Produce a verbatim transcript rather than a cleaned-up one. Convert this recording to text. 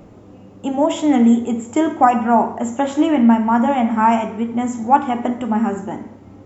Emotionally, it's still quite raw, especially when my mother and I had witnessed what happened to my husband.